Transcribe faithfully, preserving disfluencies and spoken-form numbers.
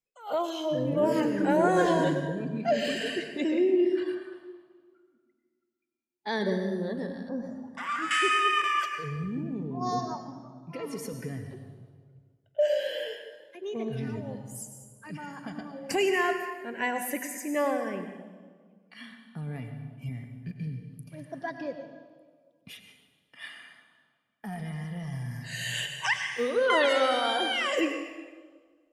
Oh, ah. Ada, ada. Oh, you guys are so good. I need a towel. I'm a clean up on aisle sixty-nine. All right, here. Where's the bucket? Ada, ada. Ooh.